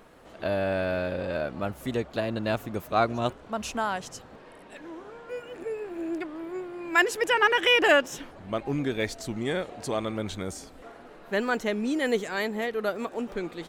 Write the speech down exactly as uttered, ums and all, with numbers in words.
Äh, man viele kleine nervige Fragen macht. Man schnarcht. Man nicht miteinander redet. Man ungerecht zu mir, zu anderen Menschen ist. Wenn man Termine nicht einhält oder immer unpünktlich